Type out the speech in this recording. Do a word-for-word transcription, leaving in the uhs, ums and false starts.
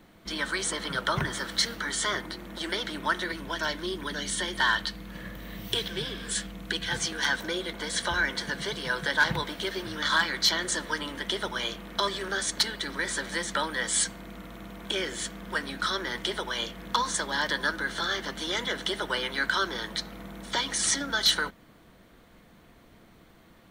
of receiving a bonus of two percent. You may be wondering what I mean when I say that. It means, because you have made it this far into the video, that I will be giving you a higher chance of winning the giveaway. All you must do to receive this bonus is, when you comment giveaway, also add a number five at the end of giveaway in your comment. Thanks so much for